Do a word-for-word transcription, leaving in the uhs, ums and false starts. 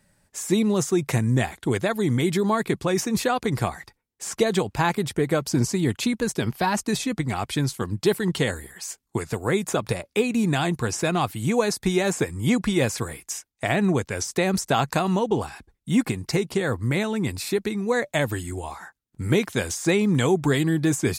Seamlessly connect with every major marketplace and shopping cart. Schedule package pickups and see your cheapest and fastest shipping options from different carriers, with rates up to eighty-nine percent off U S P S and U P S rates. And with the Stamps dot com mobile app, you can take care of mailing and shipping wherever you are. Make the same no-brainer decision